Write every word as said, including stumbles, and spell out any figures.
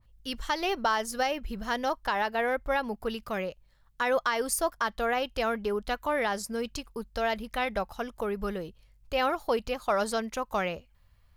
ইফালে, বাজৱাই ভিভানক কাৰাগাৰৰ পৰা মুকলি কৰে আৰু আয়ুষক আঁতৰাই তেওঁৰ দেউতাকৰ ৰাজনৈতিক উত্তৰাধিকাৰ দখল কৰিবলৈ তেওঁৰ সৈতে ষড়যন্ত্ৰ কৰে।